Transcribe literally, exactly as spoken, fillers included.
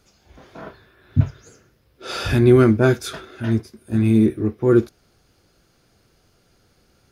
And he went back to, and he, and he reported